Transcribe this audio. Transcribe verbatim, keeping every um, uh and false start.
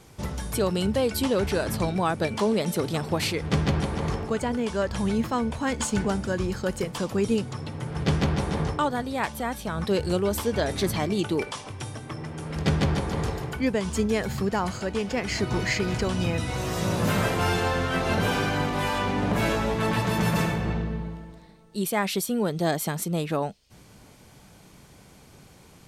九名被拘留者从墨尔本公园酒店获释。国家内阁统一放宽新冠隔离和检测规定。澳大利亚加强对俄罗斯的制裁力度。日本纪念福岛核电站事故十一周年。以下是新闻的详细内容。